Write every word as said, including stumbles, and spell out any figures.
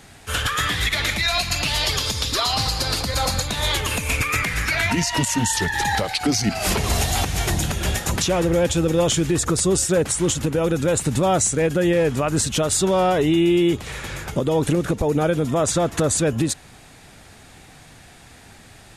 Disko susret tačka zip. Ćao, dobro večer, dobrodošli u Disko susret. Slušate Beograd dvesta dva, sreda je dvadeset časova i od ovog trenutka pa u naredna dva sata sve disko